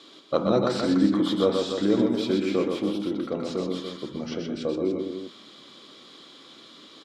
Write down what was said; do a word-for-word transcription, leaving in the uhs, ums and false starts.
Однако среди государств-членов все еще отсутствует консенсус в отношении созыва